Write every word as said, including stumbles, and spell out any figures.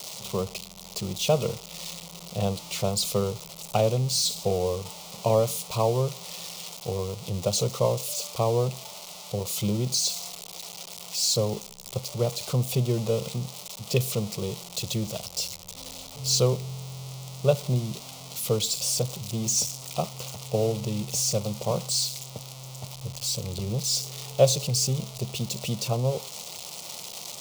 network to each other and transfer items or R F power or industrial craft power or fluids. So, but we have to configure them differently to do that. So let me first set these up, all the seven parts with the seven units. As you can see, the P two P tunnel